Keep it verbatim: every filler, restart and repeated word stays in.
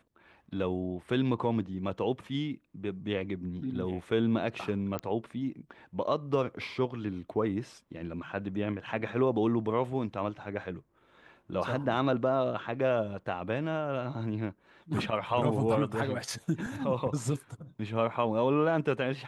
لو فيلم كوميدي متعوب فيه بي- بيعجبني، لو مم. فيلم اكشن صح. متعوب فيه بقدر الشغل الكويس. يعني لما حد بيعمل حاجة حلوة بقول له برافو انت عملت حاجة حلوة. لو حد صح. عمل بقى حاجة تعبانة يعني مش هرحمه برافو، انت عملت برضه حاجه يعني. وحشه. اه، بالظبط. مش هرحمه، اقول له لا انت ما تعملش